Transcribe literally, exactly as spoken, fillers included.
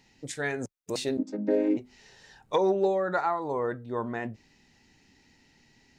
Translation today. O Lord, our Lord, your majesty